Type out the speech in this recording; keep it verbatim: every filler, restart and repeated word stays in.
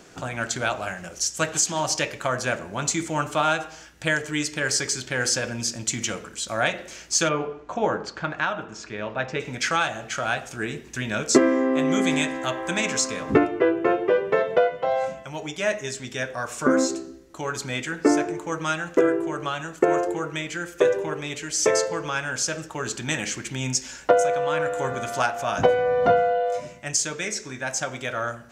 playing our two outlier notes. It's like the smallest deck of cards ever. One, two, four, and five, pair of threes, pair of sixes, pair of sevens, and two jokers, all right? So chords come out of the scale by taking a triad, tri, three, three notes, and moving it up the major scale. And what we get is we get our first chord is major, second chord minor, third chord minor, fourth chord major, fifth chord major, sixth chord minor, or seventh chord is diminished, which means it's like a minor chord with a flat five. And so basically that's how we get our